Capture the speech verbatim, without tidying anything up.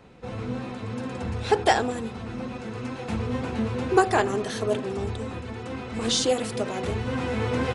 حتى أماني ما كان عنده خبر بالموضوع، وهالشي عرفته بعدين.